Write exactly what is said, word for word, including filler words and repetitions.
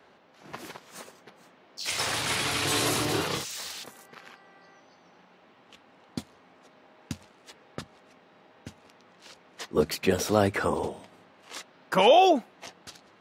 Looks just like home. Cole?